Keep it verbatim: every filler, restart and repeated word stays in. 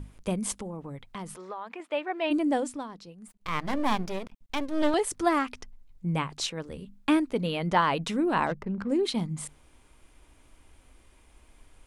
Thenceforward, as long as they remained in those lodgings, Anna mended and Louis blacked. Naturally, Anthony and I drew our conclusions.